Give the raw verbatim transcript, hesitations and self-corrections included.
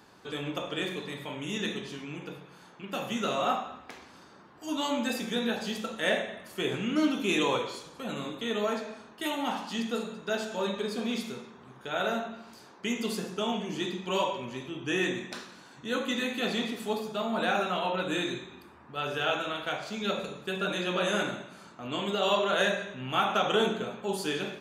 eu tenho muito apreço, que eu tenho família, que eu tive muita, muita vida lá. O nome desse grande artista é Fernando Queiroz. Fernando Queiroz, que é um artista da escola impressionista. O cara pinta o sertão de um jeito próprio, um jeito dele. E eu queria que a gente fosse dar uma olhada na obra dele, baseada na Caatinga sertaneja baiana. O nome da obra é Mata Branca, ou seja,